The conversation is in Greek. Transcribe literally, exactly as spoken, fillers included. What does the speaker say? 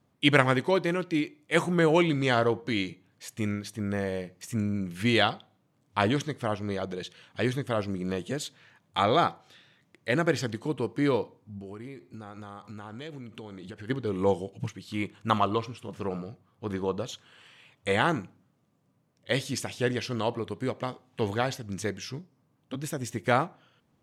Η πραγματικότητα είναι ότι έχουμε όλοι μια ροπή στην, στην, ε, στην βία. Αλλιώς την εκφράζουμε οι άντρες, αλλιώς την εκφράζουμε οι γυναίκες. Αλλά ένα περιστατικό το οποίο μπορεί να, να, να ανέβουν οι τόνοι για οποιοδήποτε λόγο, όπως π.χ. να μαλώσουν στον δρόμο οδηγώντας, εάν έχεις στα χέρια σου ένα όπλο το οποίο απλά το βγάζεις από την τσέπη σου, τότε στατιστικά